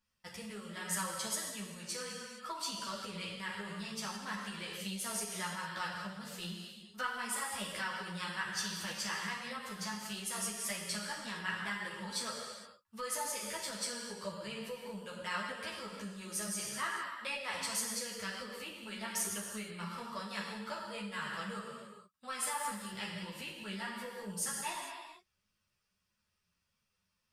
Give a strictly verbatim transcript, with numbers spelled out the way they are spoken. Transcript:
Thiên đường làm giàu cho rất nhiều người chơi, không chỉ có tỷ lệ nạp đồ nhanh chóng mà tỷ lệ phí giao dịch là hoàn toàn không mất phí. Và ngoài ra thẻ cào của nhà mạng chỉ phải trả hai mươi lăm phần trăm phí giao dịch dành cho các nhà mạng đang được hỗ trợ. Với giao diện các trò chơi của cổng game vô cùng độc đáo được kết hợp từ nhiều giao diện khác, đem lại cho sân chơi cá cược vê i pê mười lăm sự độc quyền mà không có nhà cung cấp game nào có được. Ngoài ra phần hình ảnh của vê i pê mười lăm vô cùng sắc nét.